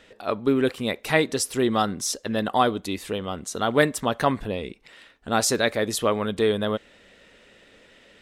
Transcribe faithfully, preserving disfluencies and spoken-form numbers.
Uh, we were looking at Kate does three months and then I would do three months. And I went to my company and I said, okay, this is what I want to do. And they went,